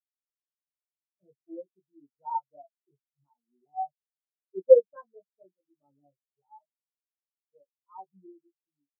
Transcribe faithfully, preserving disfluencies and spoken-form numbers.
And for it to be a job that is my last, because it's not necessarily going to be my last job, but I'll be able to